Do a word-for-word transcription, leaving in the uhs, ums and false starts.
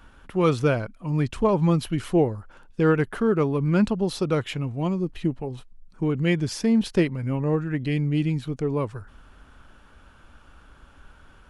'Twas that, only twelve months before, there had occurred a lamentable seduction of one of the pupils who had made the same statement in order to gain meetings with her lover.